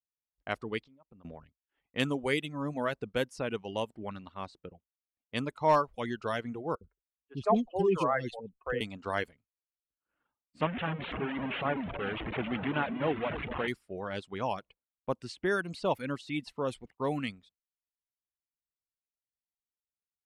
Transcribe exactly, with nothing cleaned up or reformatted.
After waking up in the morning, in the waiting room or at the bedside of a loved one in the hospital, in the car while you're driving to work. Just don't close your eyes while praying and driving. Sometimes we're even silent prayers because we do not know what to pray for as we ought, but the Spirit Himself intercedes for us with groanings